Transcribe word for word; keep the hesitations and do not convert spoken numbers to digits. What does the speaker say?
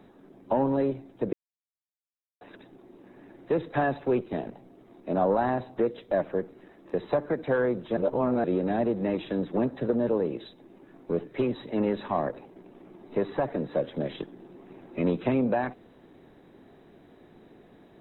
only to be asked. This past weekend, in a last-ditch effort, the Secretary General of the United Nations went to the Middle East with peace in his heart, his second such mission, and he came back